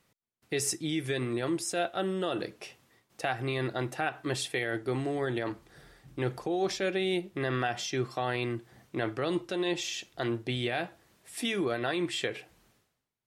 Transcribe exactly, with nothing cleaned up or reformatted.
Is even liomsa an nolik, tahnian an atmosphere gomorlium, na koshari na mashuchain na brontanish an bia few an aimshir.